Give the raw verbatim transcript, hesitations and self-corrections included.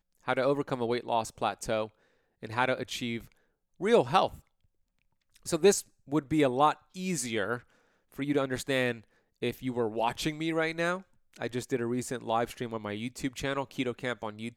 how to overcome a weight loss plateau, and how to achieve real health. So this would be a lot easier for you to understand if you were watching me right now. I just did a recent live stream on my YouTube channel, Keto Camp on YouTube.